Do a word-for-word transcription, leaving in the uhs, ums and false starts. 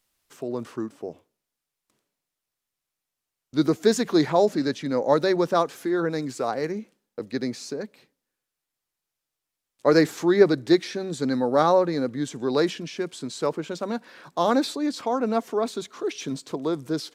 full and fruitful? Do the physically healthy that you know, are they without fear and anxiety of getting sick? Are they free of addictions and immorality and abusive relationships and selfishness? I mean, honestly, it's hard enough for us as Christians to live this